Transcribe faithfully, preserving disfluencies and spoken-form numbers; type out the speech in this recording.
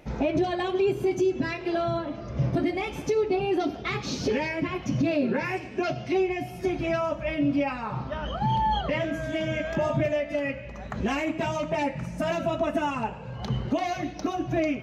into our lovely city, Bangalore, for the next two days of action-packed games. Ranked the cleanest city of India. Yes. Densely populated. Night out at Sarafa Bazaar. Gold Kulfi.